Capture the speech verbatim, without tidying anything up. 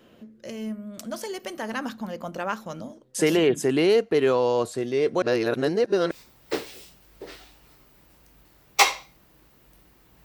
eh, no se lee pentagramas con el contrabajo, ¿no? Se ¿O lee, sí? se lee, pero se lee... Bueno, el Hernández, pero